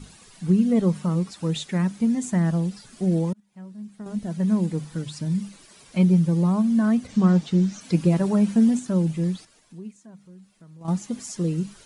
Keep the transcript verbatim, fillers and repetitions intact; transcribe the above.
We little folks were strapped in the saddles or held in front of an older person, and in the long night marches to get away from the soldiers, we suffered from loss of sleep,